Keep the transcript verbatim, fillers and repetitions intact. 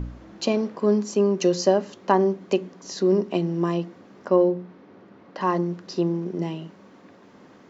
Chan Khun Sing Joseph, Tan Teck Soon and Michael Tan Kim Nei